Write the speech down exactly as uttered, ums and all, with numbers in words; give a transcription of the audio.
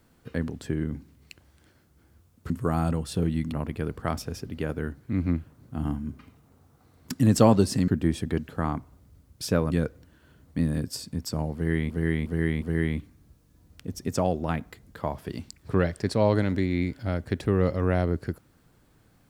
able to varietal, so you can all together process it together. Mm-hmm. Um, and it's all the same, produce a good crop, sell it. Yet, I mean, it's it's all very, very, very, very, it's it's all like coffee. Correct. It's all going to be uh, Caturra Arabica.